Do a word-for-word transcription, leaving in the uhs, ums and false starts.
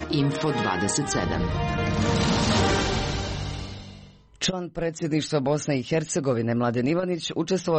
Info dvadeset sedam. Član predsjedništva Bosne i Hercegovine Mladen Ivanić učestvovao